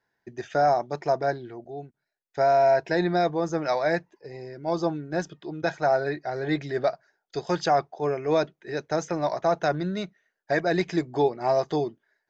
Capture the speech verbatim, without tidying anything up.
الدفاع، باطلع بيها للهجوم. فتلاقيني بقى معظم الأوقات آه، معظم الناس بتقوم داخلة على على رجلي بقى، ما بتدخلش على الكورة، اللي هو انت اصلا لو قطعتها مني هيبقى ليك للجون على طول.